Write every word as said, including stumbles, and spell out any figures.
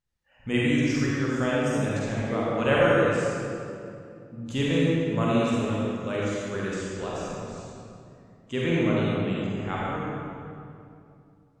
Maybe you treat your friends and time you out, whatever it is. Giving money is one of life's greatest blessings. Giving money will make you happier,